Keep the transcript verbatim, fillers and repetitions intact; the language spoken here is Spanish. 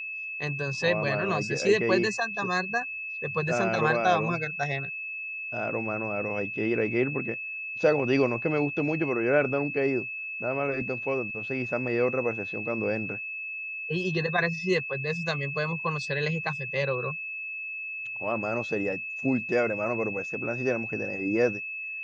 Entonces, Joda, bueno, mano, no hay sé que, si hay que después de ir. Santa Marta, después de Santa Claro, Marta vamos a claro. Cartagena. Claro, mano, claro, hay que ir, hay que ir porque, o sea, como te digo, no es que me guste mucho, pero yo la verdad nunca he ido. Nada más lo he visto en foto, entonces quizás me lleve otra percepción cuando entre. ¿Y, y qué te parece si después de eso también podemos conocer el eje cafetero, bro? Joder, mano, sería full chévere, mano, pero para ese plan sí tenemos que tener billetes.